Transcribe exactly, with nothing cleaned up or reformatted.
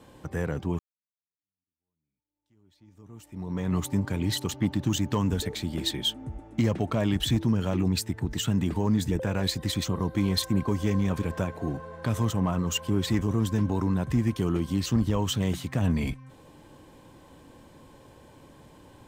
πατέρα του και ο Ισίδωρος θυμωμένος την καλεί στο σπίτι του ζητώντας εξηγήσεις. Η αποκάλυψη του μεγάλου μυστικού της Αντιγόνης διαταράσει τις ισορροπίες στην οικογένεια Βρετάκου, καθώς ο Μάνος και ο Ισίδωρος δεν μπορούν να τη δικαιολογήσουν για όσα έχει κάνει.